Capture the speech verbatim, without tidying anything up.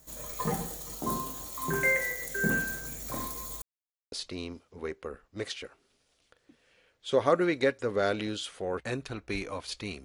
steam vapor mixture. So how do we get the values for enthalpy of steam?